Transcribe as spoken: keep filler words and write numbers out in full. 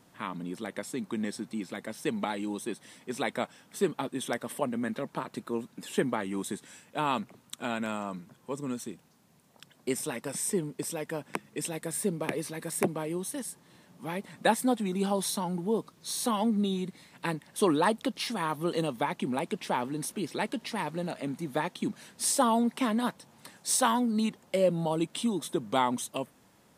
harmony. It's like a synchronicity. It's like a symbiosis. It's like a it's like a fundamental particle symbiosis. Um, and um, what was I gonna say? It's like a sim. It's like a it's like a symbi. It's like a symbiosis, right? That's not really how sound works. Sound need and so light could travel in a vacuum, light could travel in space, light could travel in an empty vacuum. Sound cannot. Sound need air molecules to bounce up